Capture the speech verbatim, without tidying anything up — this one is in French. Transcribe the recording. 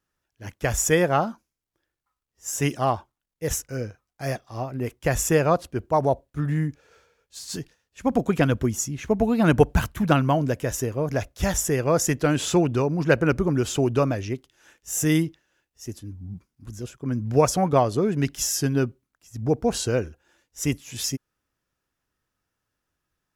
La Casera, C A S E R A, le Casera, tu ne peux pas avoir plus... Je ne sais pas pourquoi il n'y en a pas ici. Je ne sais pas pourquoi il n'y en a pas partout dans le monde, la Casera. La Casera, c'est un soda. Moi, je l'appelle un peu comme le soda magique. C'est, c'est, une, vous dire, c'est comme une boisson gazeuse, mais qui ne se boit pas seule. C'est... c'est